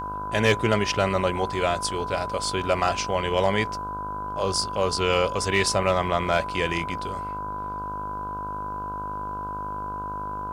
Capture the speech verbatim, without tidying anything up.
Enélkül nem is lenne nagy motiváció, tehát az, hogy lemásolni valamit, az, az, az részemre nem lenne kielégítő.